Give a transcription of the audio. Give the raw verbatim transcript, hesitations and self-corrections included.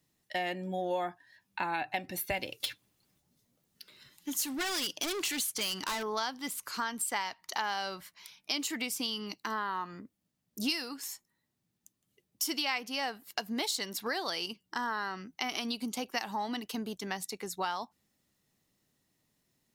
and more uh, empathetic. It's really interesting. I love this concept of introducing um, youth to the idea of, of missions, really. Um, and, and you can take that home, and it can be domestic as well.